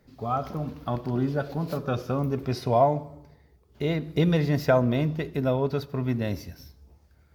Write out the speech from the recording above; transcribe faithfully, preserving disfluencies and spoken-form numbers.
quatro. Autoriza a contratação de pessoal emergencialmente e dá outras providências.